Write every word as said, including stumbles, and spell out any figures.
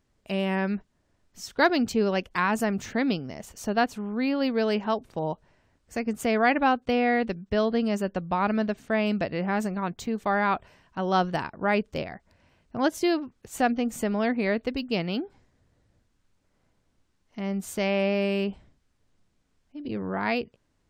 am scrubbing to, like as I'm trimming this. So that's really, really helpful. Because I can say right about there, the building is at the bottom of the frame, but it hasn't gone too far out. I love that right there. Now let's do something similar here at the beginning. And say maybe right